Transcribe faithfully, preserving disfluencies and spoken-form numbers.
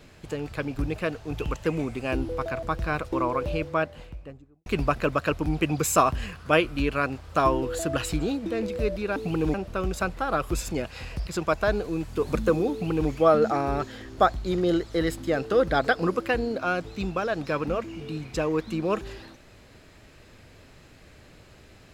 Kita kami gunakan untuk bertemu dengan pakar-pakar, orang-orang hebat dan juga mungkin bakal-bakal pemimpin besar baik di rantau sebelah sini dan juga di rantau Nusantara khususnya. Kesempatan untuk bertemu menemu bual uh, Pak Emil Elistianto Dardak merupakan uh, timbalan Gubernur di Jawa Timur.